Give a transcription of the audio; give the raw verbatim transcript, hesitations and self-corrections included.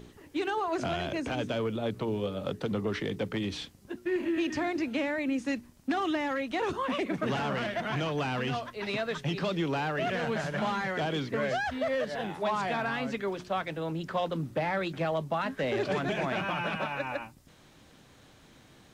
You know what was funny? Uh, Pat, I would like to uh, to negotiate a peace. He turned to Gary and he said, "No, Larry, get away from Larry." Right, right. No, Larry. No, in the other speech, he called you Larry. There was fire. That is great. There was yeah. When fire, Scott Einziger was talking to him, he called him Barry Galabate at one point.